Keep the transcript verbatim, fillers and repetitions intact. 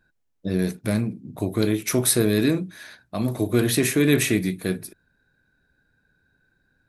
Evet, ben kokoreç çok severim ama kokoreçte şöyle bir şey dikkat